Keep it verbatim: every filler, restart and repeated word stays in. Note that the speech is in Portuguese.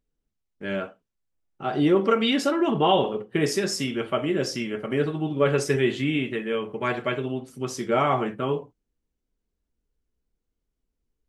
É. Ah, e eu, pra mim, isso era normal. Eu cresci assim, minha família é assim. Minha família, todo mundo gosta de cervejinha, entendeu? Por mais de pai, todo mundo fuma cigarro, então.